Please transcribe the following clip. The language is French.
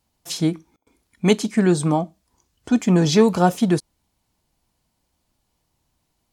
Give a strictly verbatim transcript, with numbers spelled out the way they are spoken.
méticuleusement toute une géographie de